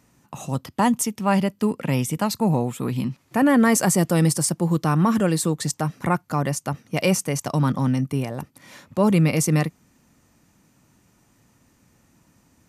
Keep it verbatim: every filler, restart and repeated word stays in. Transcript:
Hotpantsit vaihdettu reisitaskuhousuihin. Tänään naisasiatoimistossa puhutaan mahdollisuuksista, rakkaudesta ja esteistä oman onnen tiellä. Pohdimme esimerkiksi